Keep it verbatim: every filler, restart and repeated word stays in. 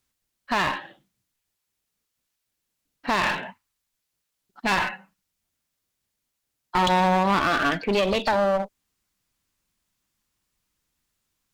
ค่ะค่ะค่ะอ๋ออาๆคือเรียนไม่ตรง